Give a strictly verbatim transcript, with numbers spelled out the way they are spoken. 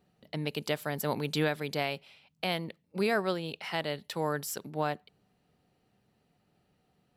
and make a difference in what we do every day. And we are really headed towards what